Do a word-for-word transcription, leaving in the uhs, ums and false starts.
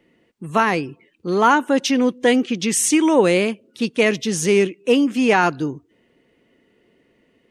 Vai, lava-te no tanque de Siloé, que quer dizer enviado.